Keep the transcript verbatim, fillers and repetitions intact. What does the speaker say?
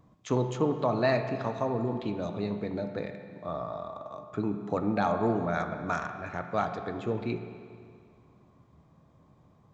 ช่วงช่วงตอนแรกที่เขาเข้ามาร่วมทีมเราเขายังเป็นนักเตะเพิ่งพ้นดาวรุ่งมาหมาดๆนะครับก็อาจจะเป็นช่วงที่